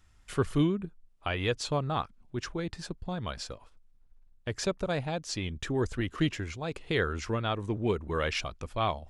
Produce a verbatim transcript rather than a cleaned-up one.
For food, I yet saw not which way to supply myself, except that I had seen two or three creatures like hares run out of the wood where I shot the fowl.